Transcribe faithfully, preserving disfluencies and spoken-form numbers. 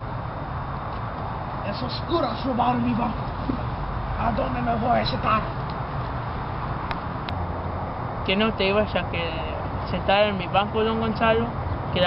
Es oscuro su bar mi banco. ¿A dónde me voy a sentar? ¿Que no te ibas a que sentar en mi banco, don Gonzalo?